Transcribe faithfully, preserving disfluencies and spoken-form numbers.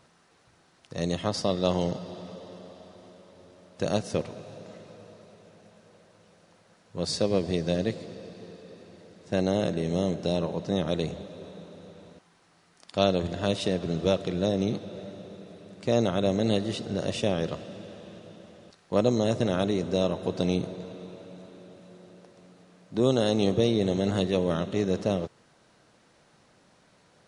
يعني حصل له تأثر، والسبب في ذلك ثناء الإمام الدارقطني عليه. قال في الحاشية ابن الباقلاني: كان على منهج الأشاعرة، ولما أثنى عليه الدارقطني دون أن يبين منهجه وعقيدته